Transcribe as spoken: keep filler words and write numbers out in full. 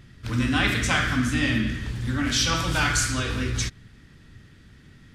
When the knife attack comes in, you're going to shuffle back slightly.